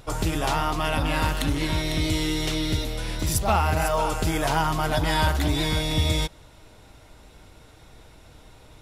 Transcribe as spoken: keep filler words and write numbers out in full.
Ti lama la mia clip, ti spara o ti lama la mia clip.